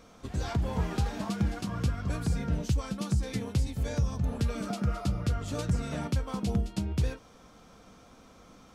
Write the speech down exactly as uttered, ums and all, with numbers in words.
Même si mon choix non c'est une différente couleur. Je dis à même amour.